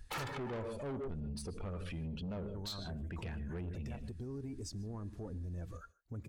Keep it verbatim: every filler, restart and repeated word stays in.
Teklydov opened the perfumed note and began reading it. Adaptability is more important than ever. When